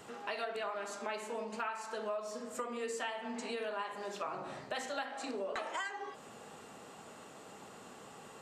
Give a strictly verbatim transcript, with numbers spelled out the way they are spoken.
I gotta be honest, my phone class there was from year seven to year eleven as well. Best of luck to you all.